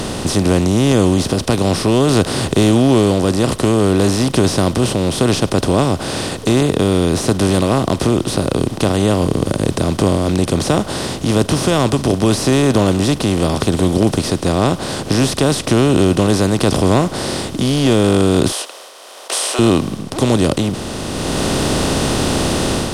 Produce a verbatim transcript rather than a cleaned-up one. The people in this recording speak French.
Pennsylvanie, où il ne se passe pas grand chose et où euh, on va dire que la Z I C c'est un peu son seul échappatoire et euh, ça deviendra un peu, sa carrière a été un peu amenée comme ça. Il va tout faire un peu pour bosser dans la musique et il va avoir quelques groupes, et cetera. Jusqu'à ce que euh, dans les années quatre-vingts, il euh, se, comment dire, il